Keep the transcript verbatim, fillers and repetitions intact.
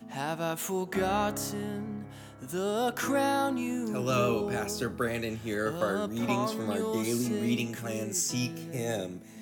Have I forgotten the crown you Hello, Pastor Brandon here for our readings from our daily reading plan, Seek Him.